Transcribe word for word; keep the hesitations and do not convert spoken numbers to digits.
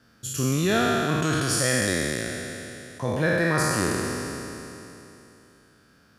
das Turnier und durch das Handling komplett demaskiert.